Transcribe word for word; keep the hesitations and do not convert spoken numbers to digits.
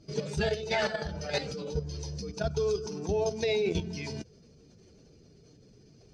Zanha, coitado do homem que